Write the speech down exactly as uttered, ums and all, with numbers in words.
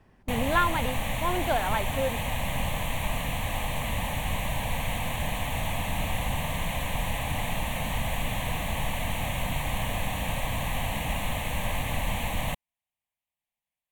เดี๋ยวมึงเล่ามาดิว่ามันเกิดอะไรขึ้น